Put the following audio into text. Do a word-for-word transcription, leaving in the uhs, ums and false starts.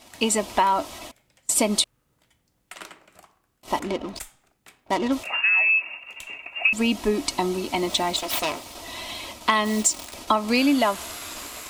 is about centering that little, that little reboot and re-energize yourself. And I really love